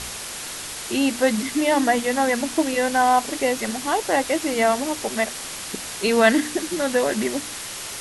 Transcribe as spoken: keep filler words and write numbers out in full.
Y pues mi mamá y yo no habíamos comido nada porque decíamos, ay, ¿para qué si ya vamos a comer? Y bueno, nos devolvimos.